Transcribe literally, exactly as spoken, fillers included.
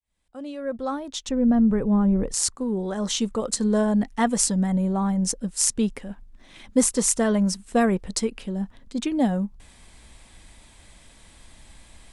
Only you're obliged to remember it while you're at school, else you've got to learn ever so many lines of speaker. Mister Stelling's very particular, did you know?